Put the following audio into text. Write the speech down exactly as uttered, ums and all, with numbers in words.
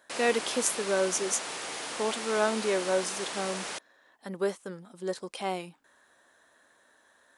Gerda kissed the roses, thought of her own dear roses at home, and with them of little Kay.